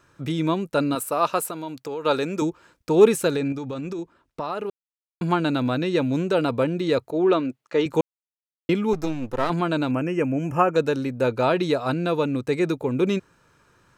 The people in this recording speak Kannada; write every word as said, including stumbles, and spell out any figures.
ಭೀಮಂ ತನ್ನ ಸಾಹಸಮಂ ತೋರಲೆಂದು ತೋರಿಸಲೆಂದು ಬಂದು ಪಾರ್ವತಿಯು ಬ್ರಾಹ್ಮಣನ ಮನೆಯ ಮುಂದಣ ಬಂಡಿಯ ಕೂಳಂ ಕೈಕೊಂಡು ನಿಲ್ವುದುಂ ಬ್ರಾಹ್ಮಣನ ಮನೆಯ ಮುಂಭಾಗದಲ್ಲಿದ್ದ ಗಾಡಿಯ ಅನ್ನವನ್ನು ತೆಗೆದುಕೊಂಡು ನಿಂತಳು.